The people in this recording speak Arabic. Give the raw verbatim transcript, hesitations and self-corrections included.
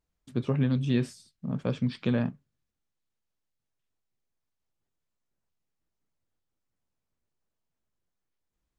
بتروح لنود جي اس، ما فيهاش مشكلة يعني.